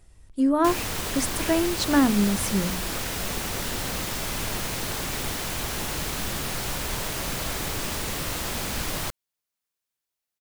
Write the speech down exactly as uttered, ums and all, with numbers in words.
You are a strange man, monsieur.